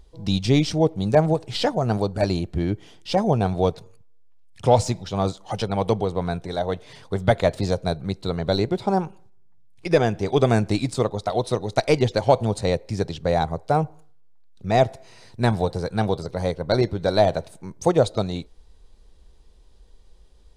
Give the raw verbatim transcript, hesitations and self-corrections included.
dé dzsé is volt, minden volt, és sehol nem volt belépő, sehol nem volt klasszikusan az, ha csak nem a dobozba mentél le, hogy, hogy be kellett fizetned, mit tudom én, belépőt, hanem ide mentél, oda mentél, itt szórakoztál, ott szórakoztál, egy este hat-nyolc helyet tízet is bejárhattál, mert nem volt, ezek, nem volt ezekre a helyekre belépő, de lehetett fogyasztani,